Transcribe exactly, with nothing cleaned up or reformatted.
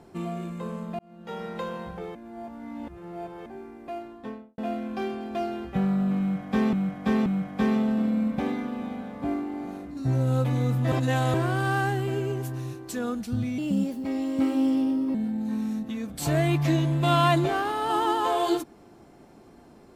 Love of my life, don't leave me. You've taken my life.